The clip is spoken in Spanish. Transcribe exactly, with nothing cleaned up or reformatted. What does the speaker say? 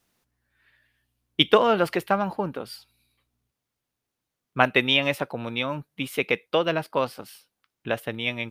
Y todos los que estaban juntos mantenían esa comunión, dice que todas las cosas las tenían en